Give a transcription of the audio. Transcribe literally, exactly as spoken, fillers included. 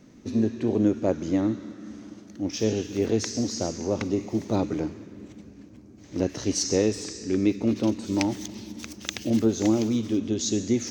ne tourne pas bien, on cherche des responsables, voire des coupables. La tristesse, le mécontentement ont besoin, oui, de, de se défouler.